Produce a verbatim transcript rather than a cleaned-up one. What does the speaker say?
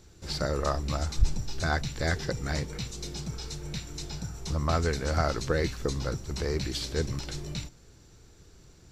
So on the back deck at night, the mother knew how to break them, but the babies didn't.